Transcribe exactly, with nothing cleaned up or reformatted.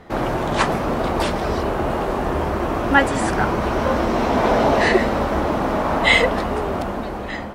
マジっすか